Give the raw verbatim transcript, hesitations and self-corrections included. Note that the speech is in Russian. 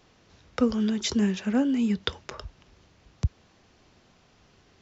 полуночная жара на ютуб